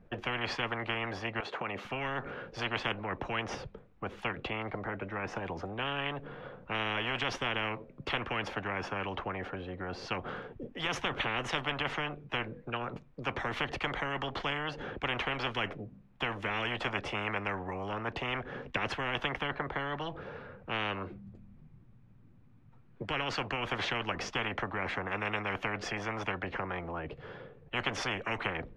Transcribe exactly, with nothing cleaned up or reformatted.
In thirty-seven games, Zegras twenty-four. Zegras had more points with thirteen compared to Draisaitl's nine. Uh, you adjust that out, ten points for Draisaitl, twenty for Zegras. So yes, their paths have been different. They're not the perfect comparable players, but in terms of like their value to the team and their role on the team, that's where I think they're comparable. Um, but also both have showed like steady progression, and then in their third seasons, they're becoming like, you can see, okay,